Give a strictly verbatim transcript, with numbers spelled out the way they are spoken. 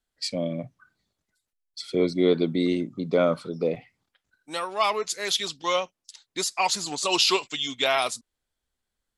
So it feels good to be be done for the day. Now, Robert, ask you this, bro. This offseason was so short for you guys.